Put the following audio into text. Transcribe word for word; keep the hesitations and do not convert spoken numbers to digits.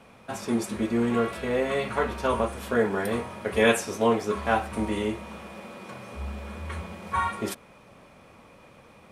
Seems to be doing okay. Hard to tell about the frame rate. Okay, that's as long as the path can be.